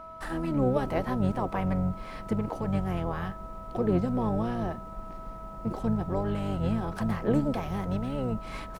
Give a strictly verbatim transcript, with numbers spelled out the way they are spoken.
ถ้าไม่รู้อะแต่ถ้าอย่างนี้ต่อไปมันจะเป็นคนยังไงวะคนอื่นจะมองว่าเป็นคนแบบโลเลอย่างเงี้ยเหรอขนาดเรื่องใหญ่ขนาดนี้ไม่